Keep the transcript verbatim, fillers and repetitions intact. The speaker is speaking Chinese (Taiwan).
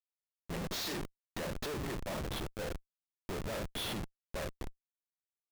是讲这句话的时候，我要去到